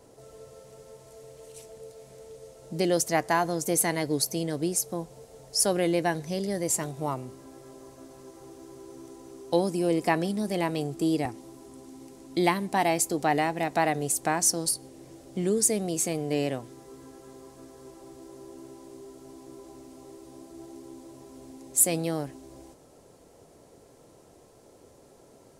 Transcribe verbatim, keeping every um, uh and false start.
De los tratados de San Agustín Obispo sobre el Evangelio de San Juan. Odio el camino de la mentira. Lámpara es tu palabra para mis pasos, luz en mi sendero. Señor,